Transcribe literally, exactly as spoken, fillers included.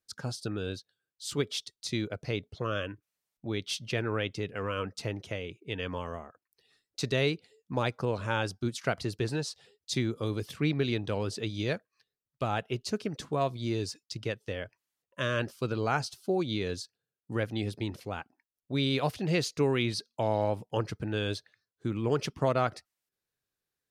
customers switched to a paid plan, which generated around ten K in M R R. Today, Michael has bootstrapped his business to over three million dollars a year, but it took him twelve years to get there. And for the last four years, revenue has been flat. We often hear stories of entrepreneurs who launch a product,